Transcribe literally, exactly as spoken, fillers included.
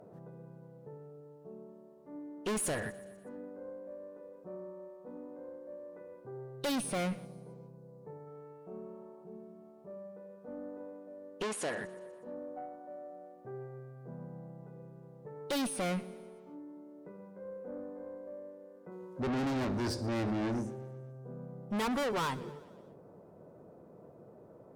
Ether, ether, ether, ether. The meaning of this name is: number one,